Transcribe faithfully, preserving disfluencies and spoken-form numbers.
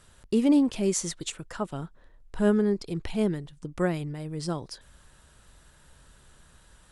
Even in cases which recover, permanent impairment of the brain may result.